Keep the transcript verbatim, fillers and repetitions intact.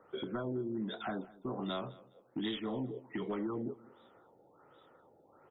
Ma'ûn al-Furna, légende du royaume